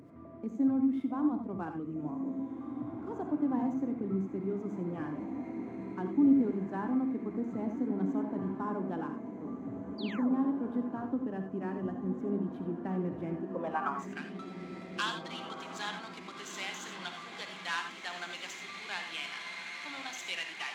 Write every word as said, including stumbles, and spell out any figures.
E se non riuscivamo a trovarlo di nuovo, cosa poteva essere quel misterioso segnale? Alcuni teorizzarono che potesse essere una sorta di faro galattico, un segnale progettato per attirare l'attenzione di civiltà emergenti come la nostra. Altri ipotizzarono che potesse essere una fuga di dati da una megastruttura aliena, come una sfera di Dyson.